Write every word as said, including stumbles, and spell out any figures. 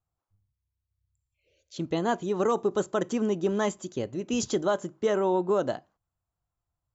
Чемпионат Европы по спортивной гимнастике две тысячи двадцать первого года.